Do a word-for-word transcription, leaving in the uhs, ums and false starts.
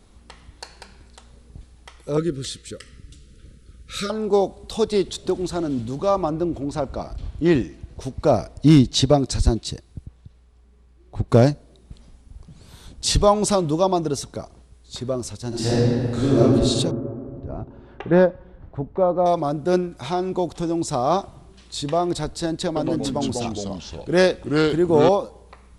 여기 보십시오. 한국토지주택공사는 누가 만든 공사일까? 일. 국가. 이. 지방자치단체. 국가의 지방공사는 누가 만들었을까? 지방자치단체. 여기 계시죠? 자, 그래 국가가 만든 한국토지공사, 지방자치단체가 만든 지방공사. 그래, 그래 그리고